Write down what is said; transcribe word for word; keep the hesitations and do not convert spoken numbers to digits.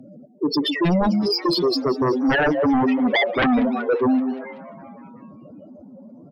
It's extremely suspicious that there's no information about Brendan living.